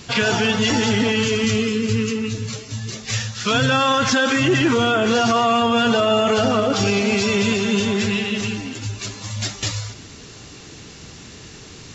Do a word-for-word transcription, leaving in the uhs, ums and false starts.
كبدي فلا تبيب لها ولا راضي